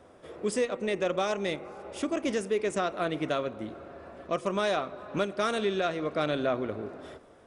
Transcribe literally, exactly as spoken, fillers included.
उसे अपने दरबार में शुक्र के जज्बे के साथ आने की दावत दी और फरमाया, मन कान लिल्लाहि व कान अल्लाहु लहू।